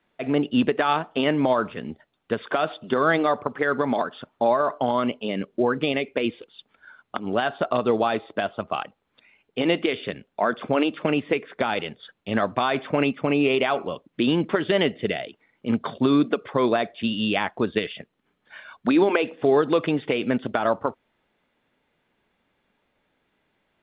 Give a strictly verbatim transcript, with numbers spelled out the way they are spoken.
segment EBITDA and margin discussed during our prepared remarks are on an organic basis, unless otherwise specified. In addition, our twenty twenty-six guidance and our by twenty twenty-eight outlook being presented today include the Prolec G E acquisition. We will make forward-looking statements about our performance